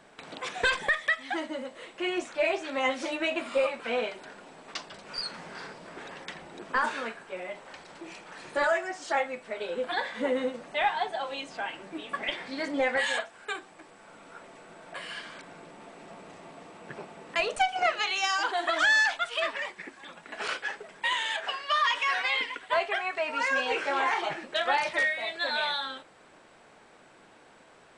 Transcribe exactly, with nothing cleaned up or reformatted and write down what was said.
Cause he scares you, man, so you make a scary face. Allison looks scared. Sarah like looks trying to be pretty. Sarah is always trying to be pretty. She just never gets. Are you taking a video? Right, come here, baby Schmeek. The return of...